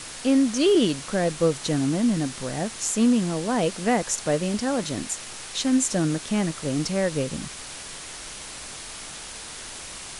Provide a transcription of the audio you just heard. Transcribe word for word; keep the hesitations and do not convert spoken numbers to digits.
"Indeed!" cried both gentlemen in a breath, seeming alike vexed by the intelligence. Shenstone mechanically interrogating.